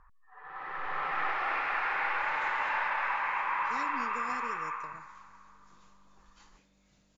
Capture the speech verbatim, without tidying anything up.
я не говорил этого